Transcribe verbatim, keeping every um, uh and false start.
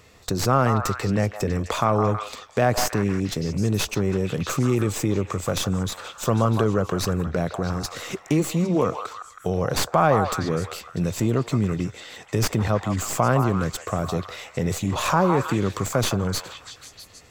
designed to connect and empower backstage and administrative and creative theater professionals from underrepresented backgrounds. If you work or aspire to work in the theater community, this can help you find your next project. And if you hire theater professionals,